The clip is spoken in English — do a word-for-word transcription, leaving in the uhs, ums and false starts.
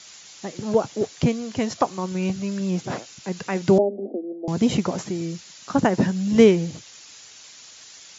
Like what, what can can stop nominating me? It's like I I don't want this anymore. I think she got say, cause like 很累